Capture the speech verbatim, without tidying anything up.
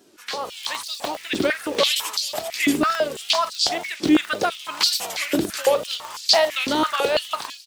Ich möchte so weit wie sein. Worte, schrieb der Brief, verdammt, vielleicht können es Worte ändern, aber es